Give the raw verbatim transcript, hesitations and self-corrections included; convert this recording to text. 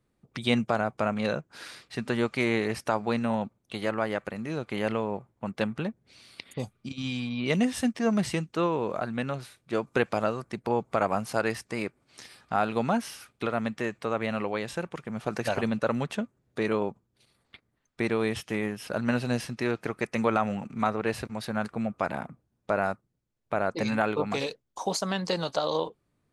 bien para, para mi edad. Siento yo que está bueno que ya lo haya aprendido, que ya lo contemple. Sí, Y en ese sentido me siento, al menos yo, preparado tipo para avanzar este a algo más. Claramente todavía no lo voy a hacer porque me falta claro. experimentar mucho, pero, pero este, es- al menos en ese sentido creo que tengo la mo- madurez emocional como para, para, para tener Sí, algo más. porque justamente he notado.